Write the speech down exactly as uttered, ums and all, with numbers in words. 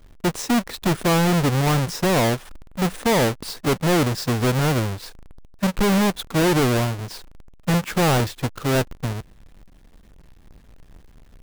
It seeks to find in oneself the faults it notices in others, and perhaps greater ones, and tries to correct them.